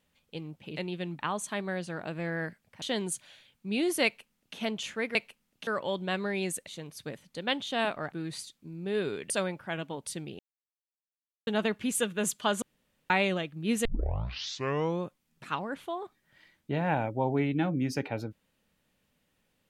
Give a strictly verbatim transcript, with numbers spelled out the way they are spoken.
in and even Alzheimer's or other conditions, music can trigger old memories with dementia or boost mood. So incredible to me. Another piece of this puzzle, I like music so powerful. Yeah, well, we know music has a